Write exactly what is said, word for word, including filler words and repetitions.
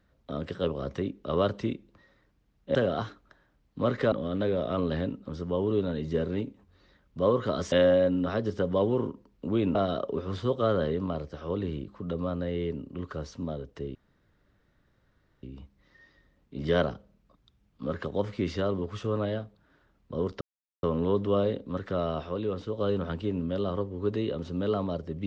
aan ka qayb qaatay abaartii isaga ah markaan anaga aan lahayn mise baabuur weyn aan ijaarnay baabuurka waxaa jirta baabuur weyn wuxuu soo qaadayay maaragtay xoolihii ku dhammaanayeen dhulkaas maaragtay ijaara marka qofkii shaal buu ku shoonayaa baabuurta lood waaye marka xoolihii waan soo qaadayn waxaan keenay meelaha roobka ka day amase meelaha maaragtay